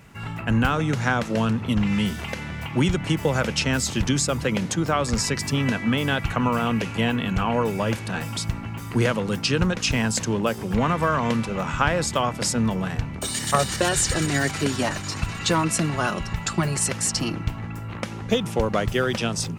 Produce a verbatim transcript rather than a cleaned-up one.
And now you have one in me. We the people have a chance to do something in two thousand sixteen that may not come around again in our lifetimes. We have a legitimate chance to elect one of our own to the highest office in the land. Our best America yet. Johnson Weld, twenty sixteen. Paid for by Gary Johnson.